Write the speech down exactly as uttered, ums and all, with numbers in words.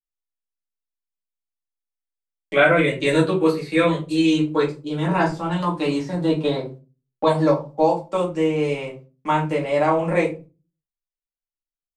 Claro, yo entiendo tu posición y pues tienes razón en lo que dices de que pues los costos de mantener a un rey